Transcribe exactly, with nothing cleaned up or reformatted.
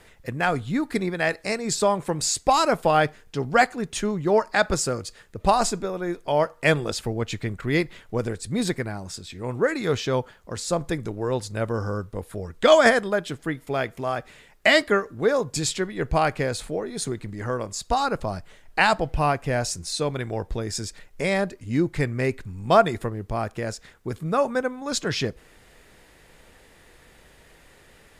And now you can even add any song from Spotify directly to your episodes. The possibilities are endless for what you can create, whether it's music analysis, your own radio show, or something the world's never heard before. Go ahead and let your freak flag fly. Anchor will distribute your podcast for you so it can be heard on Spotify, Apple Podcasts, and so many more places. And you can make money from your podcast with no minimum listenership.